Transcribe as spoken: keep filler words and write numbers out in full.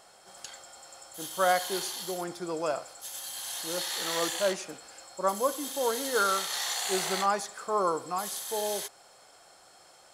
and practice going to the left. Lift and a rotation. What I'm looking for here is the nice curve, nice full